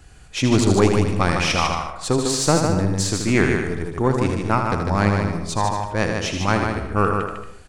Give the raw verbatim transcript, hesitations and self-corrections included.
She was awakened by a shock, so sudden and severe that if Dorothy had not been lying on the soft bed, she might have been hurt.